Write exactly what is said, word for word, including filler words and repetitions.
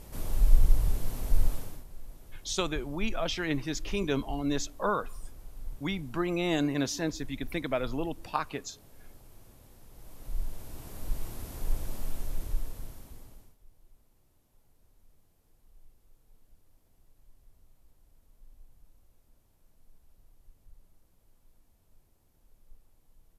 so that we usher in his kingdom on this earth. We bring in, in a sense, if you could think about it, as little pockets.